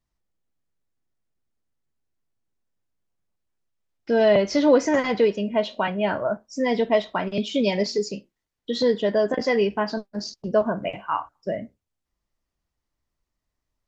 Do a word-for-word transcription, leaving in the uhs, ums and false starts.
对，其实我现在就已经开始怀念了，现在就开始怀念去年的事情，就是觉得在这里发生的事情都很美好。对，